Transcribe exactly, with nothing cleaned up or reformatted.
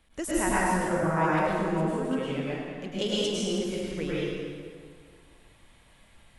This passage arrived in Norfolk, Virginia in eighteen fifty-three.